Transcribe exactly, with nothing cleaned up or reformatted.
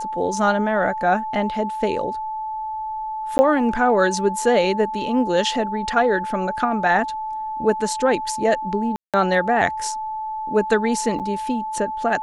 multiples on America and had failed. Foreign powers would say that the English had retired from the combat, with the stripes yet bleeding on their backs, with the recent defeats at Plattsburgh